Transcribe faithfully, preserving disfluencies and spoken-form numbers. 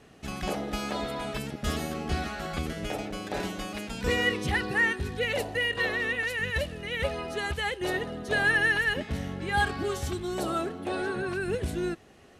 Bir kepen giydirin inceden ince, yar kuşunu